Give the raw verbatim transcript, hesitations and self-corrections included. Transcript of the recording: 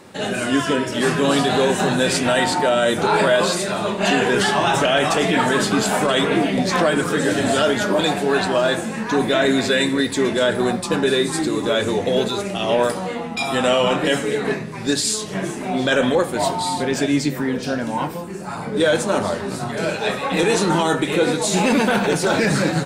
You can, you're going to go from this nice guy, depressed, to this guy taking risks. He's frightened. He's trying to figure things out. He's running for his life. To a guy who's angry. To a guy who intimidates. To a guy who holds his power. You know, and every, this metamorphosis. But is it easy for you to turn him off? Yeah, it's not hard. It isn't hard because it's. it's